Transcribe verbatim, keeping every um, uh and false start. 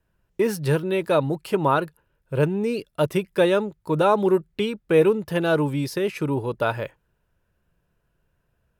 इस झरने का मुख्य मार्ग रन्नी अथिक्कयम कुदामुरुट्टी पेरूनथेनारूवी से शुरू होता है।